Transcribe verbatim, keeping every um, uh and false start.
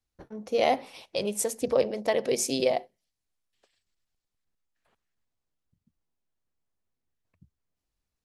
tanti, eh, e iniziasti poi a inventare poesie.